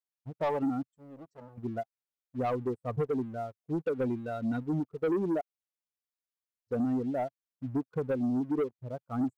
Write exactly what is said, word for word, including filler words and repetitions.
ವಾತಾವರಣ ಚೂರು ಚೆನ್ನಾಗಿಲ್ಲ. ಯಾವುದೇ ಸಭೆಗಳಿಲ್ಲ, ಕೂಟಗಳಿಲ್ಲ, ನಗುಮುಖಗಳೂ ಇಲ್ಲ. ಜನ ಎಲ್ಲ ದುಃಖದಲ್ಲಿ ಮುಳುಗಿರೋ ತರ ಕಾಣಿಸ್ತಾರೆ.